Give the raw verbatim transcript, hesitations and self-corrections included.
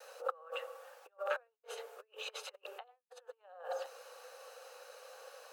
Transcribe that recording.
God, your praise reaches to the ends of the earth.